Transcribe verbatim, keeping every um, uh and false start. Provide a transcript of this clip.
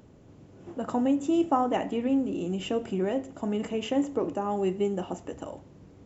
the committee found that during the initial period communications broke down within the hospital